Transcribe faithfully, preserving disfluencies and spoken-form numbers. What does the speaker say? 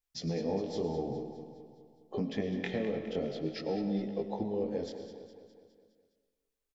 This may also contain characters which only occur as